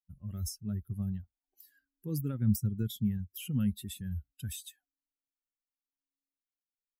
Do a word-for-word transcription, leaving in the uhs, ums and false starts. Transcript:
oraz lajkowania. Pozdrawiam serdecznie, trzymajcie się, cześć.